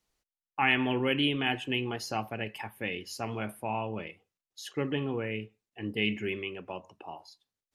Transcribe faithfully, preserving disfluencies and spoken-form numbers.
I am already imagining myself at a cafe somewhere far away, scribbling away and daydreaming about the past.